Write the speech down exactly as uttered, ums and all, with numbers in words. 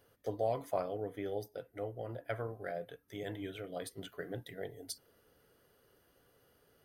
The log file reveals that no one ever read the end-user license agreement during installation.